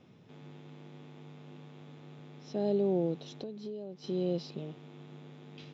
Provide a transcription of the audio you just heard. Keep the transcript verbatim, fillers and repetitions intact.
салют что делать если